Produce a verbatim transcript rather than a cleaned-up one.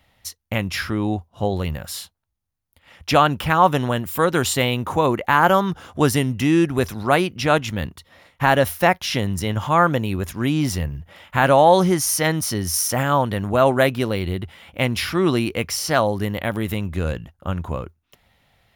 and true holiness. John Calvin went further, saying, quote, Adam was endued with right judgment, had affections in harmony with reason, had all his senses sound and well regulated, and truly excelled in everything good, unquote.